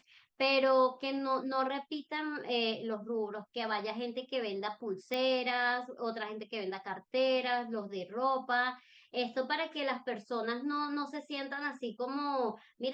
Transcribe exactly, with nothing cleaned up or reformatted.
pero que no, no repitan eh, los rubros, que vaya gente que venda pulseras, otra gente que venda carteras, los de ropa, esto para que las personas no, no se sientan así como, mira,